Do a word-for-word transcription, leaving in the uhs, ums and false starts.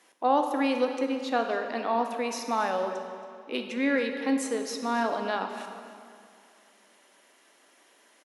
All three looked at each other, and all three smiled, a dreary, pensive smile enough.